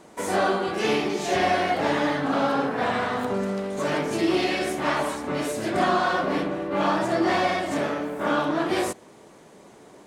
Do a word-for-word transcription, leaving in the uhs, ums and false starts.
So we didn't share them around. Twenty years passed, Mister Darwin got a letter from a Mister